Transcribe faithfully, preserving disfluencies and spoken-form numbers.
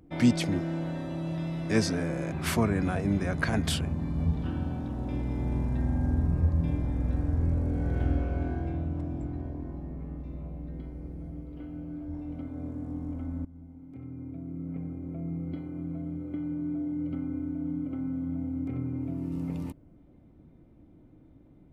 beat me as a foreigner in their country.